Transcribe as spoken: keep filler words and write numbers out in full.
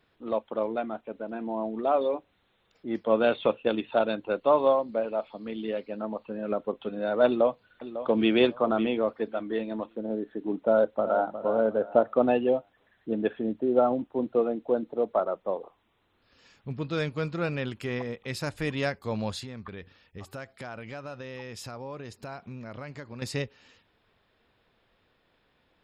los problemas que tenemos a un lado y poder socializar entre todos, ver a familia que no hemos tenido la oportunidad de verlos, convivir con amigos que también hemos tenido dificultades para poder estar con ellos y, en definitiva, un punto de encuentro para todos. Un punto de encuentro en el que esa feria, como siempre, está cargada de sabor, está arranca con ese